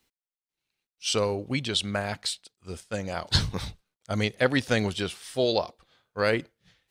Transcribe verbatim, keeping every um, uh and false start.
So we just maxed the thing out. I mean, everything was just full up, right?